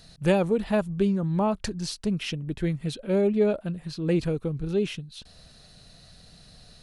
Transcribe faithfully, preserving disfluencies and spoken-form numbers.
There would have been a marked distinction between his earlier and his later compositions.